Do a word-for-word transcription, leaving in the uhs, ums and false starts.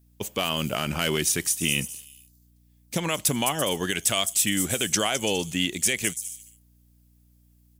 southbound on Highway sixteen. Coming up tomorrow, we're going to talk to Heather Dreivold, the executive